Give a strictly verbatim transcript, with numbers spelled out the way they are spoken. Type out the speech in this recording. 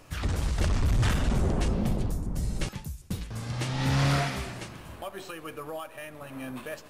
Obviously with the right handling and best